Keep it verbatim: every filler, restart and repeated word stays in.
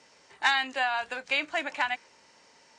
And uh, the gameplay mechanic